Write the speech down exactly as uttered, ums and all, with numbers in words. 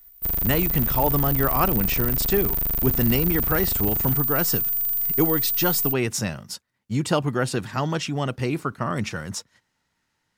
Now you can call them on your auto insurance too with the Name Your Price tool from Progressive. It works just the way it sounds. You tell Progressive how much you want to pay for car insurance,